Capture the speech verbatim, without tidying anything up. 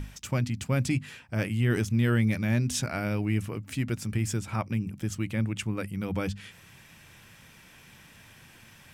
twenty twenty uh, year is nearing an end. Uh, we have a few bits and pieces happening this weekend, which we'll let you know about